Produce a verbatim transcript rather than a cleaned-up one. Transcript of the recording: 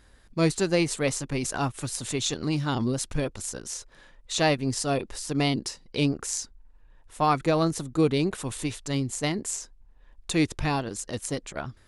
Most of these recipes are for sufficiently harmless purposes. Shaving soap, cement, inks, five gallons of good ink for fifteen cents, tooth powders, et cetera.